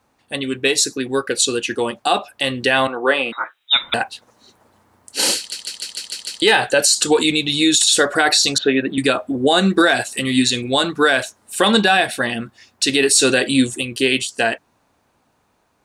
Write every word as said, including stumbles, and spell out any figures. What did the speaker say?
and you would basically work it so that you're going up and down range. That. Yeah, that's what you need to use to start practicing so that you got one breath and you're using one breath from the diaphragm to get it so that you've engaged that